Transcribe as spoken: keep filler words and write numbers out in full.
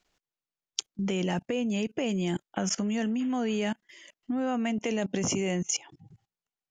De la Peña y Peña asumió el mismo día nuevamente la presidencia.